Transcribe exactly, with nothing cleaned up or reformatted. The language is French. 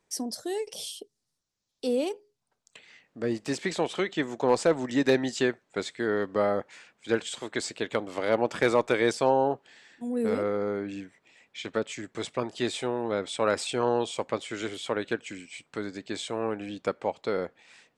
son truc et... Bah, il t'explique son truc et vous commencez à vous lier d'amitié. Parce que, bah, au final, tu trouves que c'est quelqu'un de vraiment très intéressant. Oui, oui. Euh, il- je sais pas, tu lui poses plein de questions bah, sur la science, sur plein de sujets sur lesquels tu, tu te poses des questions. Et lui, il t'apporte euh,